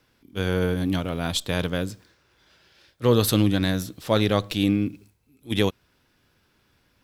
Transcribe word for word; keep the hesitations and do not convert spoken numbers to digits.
ö, nyaralást tervez. Ródoszon ugyanez, Falirakin, ugye